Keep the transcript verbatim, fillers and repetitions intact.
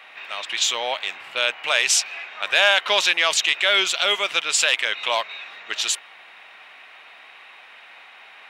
Last we saw in third place. And there Korzeniowski goes over the Doseko clock, which is